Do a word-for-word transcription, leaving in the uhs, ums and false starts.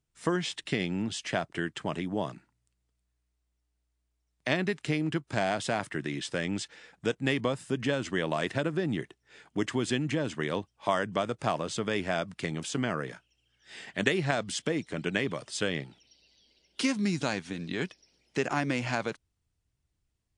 First Kings chapter twenty-one. And it came to pass after these things, that Naboth the Jezreelite had a vineyard, which was in Jezreel, hard by the palace of Ahab king of Samaria. And Ahab spake unto Naboth, saying, Give me thy vineyard, that I may have it.